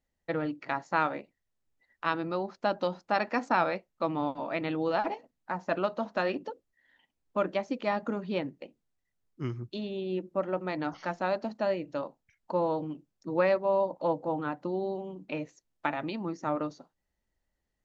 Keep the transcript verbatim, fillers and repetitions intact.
pero el casabe. A mí me gusta tostar casabe, como en el budare, hacerlo tostadito, porque así queda crujiente. Ujú. Y por lo menos casabe tostadito con huevo o con atún es para mí muy sabroso.